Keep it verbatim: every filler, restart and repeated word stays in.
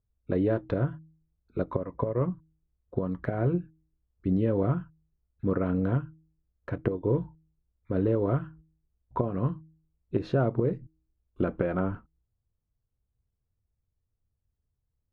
layata, lakotokoto, kwon kal, pinyewa, muranga, katogo, malewa, okono, icabwe, lapena.